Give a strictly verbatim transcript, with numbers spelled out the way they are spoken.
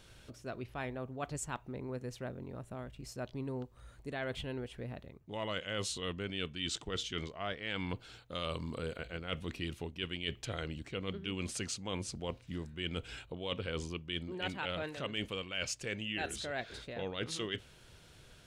so that we find out what is happening with this revenue authority so that we know the direction in which we're heading. While I ask uh, many of these questions, I am um, a, an advocate for giving it time. You cannot mm-hmm. do in six months what you've been, what has been in, uh, coming for the last ten years. That's correct, yeah. All right, mm-hmm. so it